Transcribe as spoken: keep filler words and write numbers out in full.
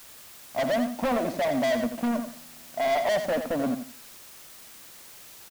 Uh, then quality sound by the King uh, also covered